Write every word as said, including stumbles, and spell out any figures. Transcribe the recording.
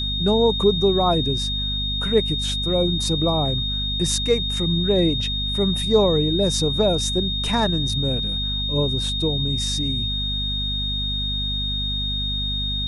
nor could the riders, crickets thrown sublime, escape from rage, from fury less averse than cannon's murder o'er the stormy sea.